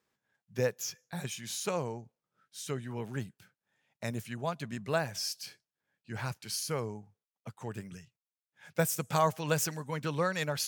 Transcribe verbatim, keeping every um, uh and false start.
that as you sow, so you will reap. And if you want to be blessed, you have to sow accordingly. That's the powerful lesson we're going to learn in our